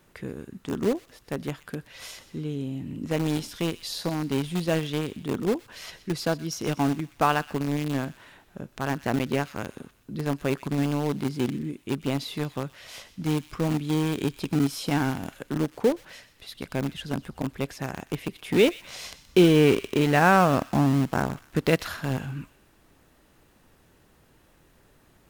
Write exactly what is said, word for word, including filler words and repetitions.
que de l'eau, c'est-à-dire que les administrés sont des usagers de l'eau. Le service est rendu par la commune, euh, par l'intermédiaire euh, des employés communaux, des élus et bien sûr euh, des plombiers et techniciens locaux, puisqu'il y a quand même des choses un peu complexes à effectuer. Et, et là, on va peut-être... Euh,